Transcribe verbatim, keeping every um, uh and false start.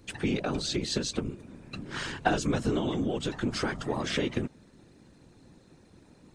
P L C system. As methanol and water contract while shaken,